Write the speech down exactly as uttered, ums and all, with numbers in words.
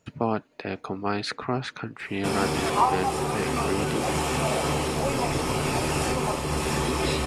sport that combines cross-country running and bike riding.